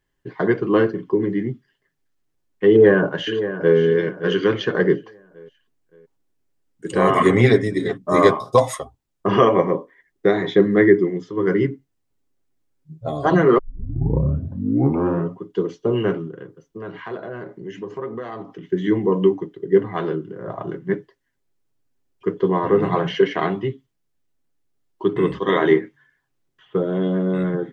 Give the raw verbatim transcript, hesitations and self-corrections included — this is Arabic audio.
الحاجات اللايت الكوميدي دي هي أش... آه، أشغال شقة جدا اه دي بتاع جميله، دي دي كانت دي كانت آه تحفه. آه بتاع هشام ماجد ومصطفى غريب. أنا اه دلوقتي آه، كنت بستنى ال- بستنى الحلقة، مش بتفرج بقى على التلفزيون، برضو كنت بجيبها على ال... على النت، كنت بعرضها على مم. الشاشة عندي، كنت مم. بتفرج عليها. ف مم.